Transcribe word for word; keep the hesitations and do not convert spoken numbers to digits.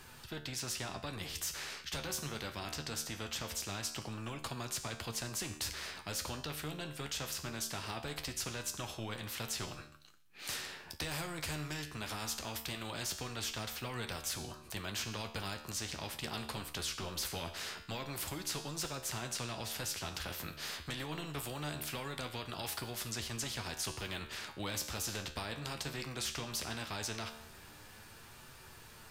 Wird dieses Jahr aber nichts. Stattdessen wird erwartet, dass die Wirtschaftsleistung um null Komma zwei Prozent sinkt. Als Grund dafür nennt Wirtschaftsminister Habeck die zuletzt noch hohe Inflation. Der Hurrikan Milton rast auf den U S-Bundesstaat Florida zu. Die Menschen dort bereiten sich auf die Ankunft des Sturms vor. Morgen früh zu unserer Zeit soll er aufs Festland treffen. Millionen Bewohner in Florida wurden aufgerufen, sich in Sicherheit zu bringen. U S-Präsident Biden hatte wegen des Sturms eine Reise nach